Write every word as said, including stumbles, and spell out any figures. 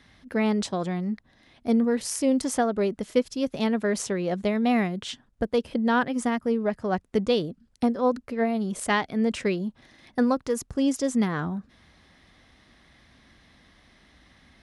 grandchildren, and were soon to celebrate the fiftieth anniversary of their marriage, but they could not exactly recollect the date, and old Granny sat in the tree and looked as pleased as now.